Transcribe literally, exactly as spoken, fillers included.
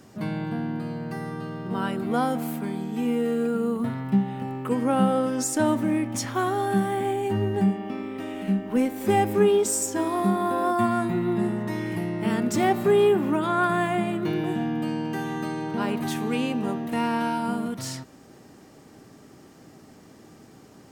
My love for you grows over time with every song and every rhyme. I dream about